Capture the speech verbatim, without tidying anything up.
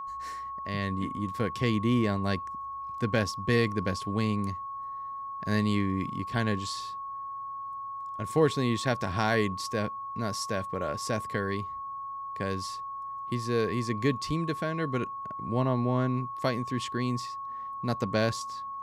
and you'd put K D on like the best big, the best wing, and then you you kind of just, unfortunately, you just have to hide Steph, not Steph, but uh, Seth Curry, because he's a he's a good team defender, but one on one fighting through screens, not the best.